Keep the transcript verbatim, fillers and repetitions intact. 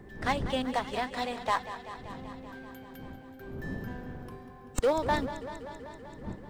会見が開かれた。同番